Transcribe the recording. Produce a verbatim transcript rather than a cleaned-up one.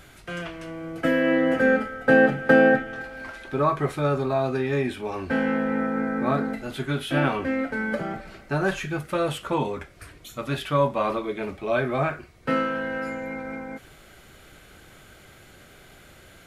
But I prefer the lower the E's one. Right, that's a good sound. Now that's your first chord of this twelve bar that we're going to play, right?